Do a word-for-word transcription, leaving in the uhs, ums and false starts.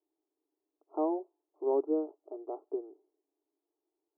Hal, Roger, and Dustin.